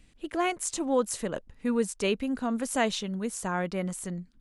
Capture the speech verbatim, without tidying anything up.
He glanced towards Philip, who was deep in conversation with Sarah Dennison.